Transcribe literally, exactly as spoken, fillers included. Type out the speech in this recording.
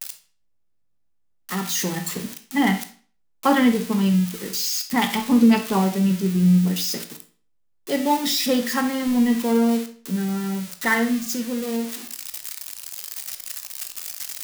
আছো আছো হ্যাঁ অল্টারনেটিভ কোনো ইউনিভার্স, হ্যাঁ এখন তুমি একটা অল্টারনেটিভ ইউনিভার্সে, এবং সেইখানে মনে করো কারেন্সি হলো